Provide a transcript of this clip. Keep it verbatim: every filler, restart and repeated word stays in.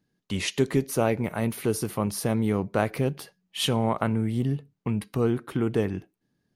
Die Stücke zeigen Einflüsse von Samuel Beckett, Jean Anouilh und Paul Claudel.